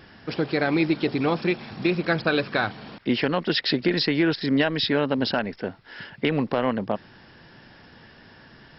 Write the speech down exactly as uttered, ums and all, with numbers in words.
Στο Κεραμίδι και την Όθρη ντύθηκαν στα λευκά. Η χιονόπτωση ξεκίνησε γύρω στις μία και μισή ώρα τα μεσάνυχτα. Ήμουν παρόν επάνω.